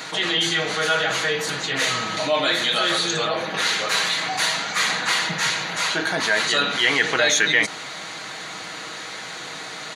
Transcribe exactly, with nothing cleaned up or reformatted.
近的一点五倍到两倍之间。我们每年的是多少？这看起来盐盐也不能随便。